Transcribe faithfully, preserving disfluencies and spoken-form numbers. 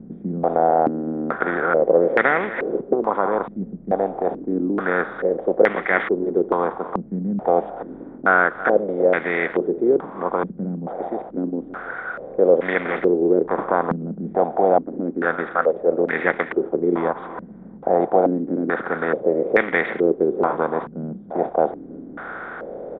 profesional. Vamos a ver si efectivamente este lunes el Supremo, que ha asumido todos estos procedimientos, uh, cambia de posición. Nosotros esperamos que sí, esperamos que los miembros del gobierno que están en la prisión puedan pasar aquella misma noche del lunes ya con sus familias uh, y puedan entrar este mes de diciembre, sobre todo pensando en estas fiestas